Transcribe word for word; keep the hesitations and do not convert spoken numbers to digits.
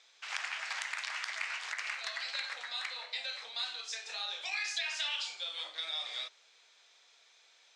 in der Kommando, in der Kommandozentrale. Wo ist der Sergeant? Keine Ahnung.